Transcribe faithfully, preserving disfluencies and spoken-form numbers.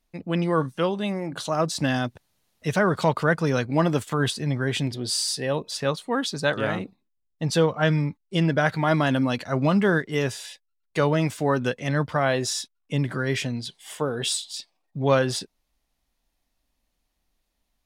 When you were building CloudSnap, if I recall correctly, like one of the first integrations was Sale, Salesforce. Is that yeah. right? And so I'm in the back of my mind, I'm like, I wonder if going for the enterprise integrations first was